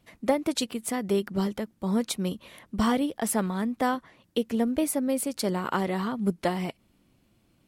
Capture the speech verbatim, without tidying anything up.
दंत चिकित्सा देखभाल तक पहुंच में भारी असमानता एक लंबे समय से चला आ रहा मुद्दा है।